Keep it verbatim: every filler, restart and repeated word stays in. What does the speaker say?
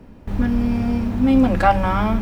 มันไม่เหมือนกันนะ